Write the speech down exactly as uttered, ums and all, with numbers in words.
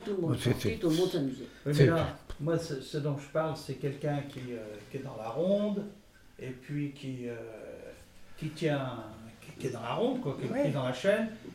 Tout le monde chante, tout le monde s'amusait. Oui, mais là, moi, ce, ce dont je parle, c'est quelqu'un qui, euh, qui est dans la ronde, et puis qui, euh, qui tient, qui, qui est dans la ronde, quoi, qui, ouais. qui est dans la chaîne,